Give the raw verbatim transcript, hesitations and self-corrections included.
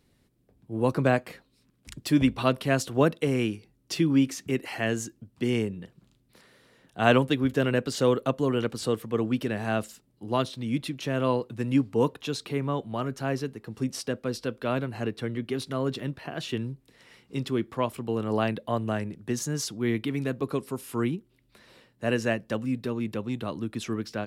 Welcome back to the podcast. What a two weeks it has been. I don't think we've done an episode, uploaded an episode for about a week and a half, launched a new YouTube channel. The new book just came out, Monetize It, the complete step-by-step guide on how to turn your gifts, knowledge, and passion into a profitable and aligned online business. We're giving that book out for free. That is at w w w dot lucas rubix dot